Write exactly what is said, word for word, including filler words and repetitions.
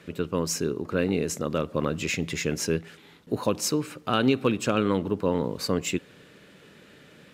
Komitet Pomocy Ukrainie jest nadal ponad dziesięć tysięcy uchodźców, a niepoliczalną grupą są ci,